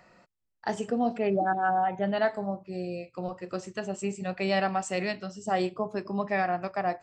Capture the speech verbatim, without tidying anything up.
Así como que ya, ya no era como que, como que cositas así, sino que ya era más serio. Entonces ahí co- fue como que agarrando carácter.